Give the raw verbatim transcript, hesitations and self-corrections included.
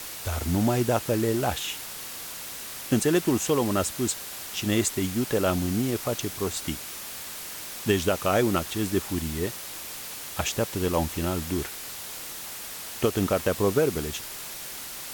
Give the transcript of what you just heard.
dar numai dacă le lași. Înțeleptul Solomon a spus, cine este iute la mânie face prostii. Deci dacă ai un acces de furie, așteaptă-te la un final dur. Tot în cartea Proverbele